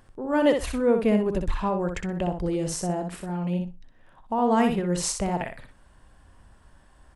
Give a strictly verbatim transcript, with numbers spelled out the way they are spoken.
Run it through again with the power turned up, Leah said, frowning. All I hear is static.